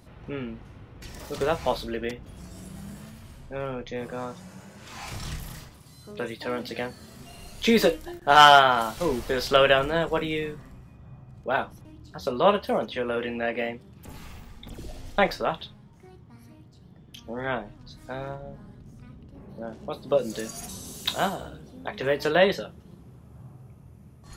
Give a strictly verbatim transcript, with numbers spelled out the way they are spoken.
Hmm. Who could that possibly be? Oh dear God. Bloody turrets again. Choose it! Ah! Oh, bit of slowdown there. What are you... Wow. That's a lot of turrets you're loading there, game. Thanks for that. Right. Uh, what's the button do? Ah, activates a laser.